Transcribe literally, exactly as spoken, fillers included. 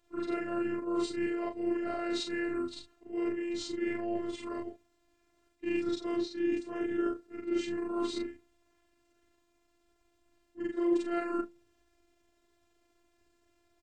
protect our university, uphold high standards of what it means to be an Ole Miss Rebel. Keith is Coach Keith right here at this university. We coach better.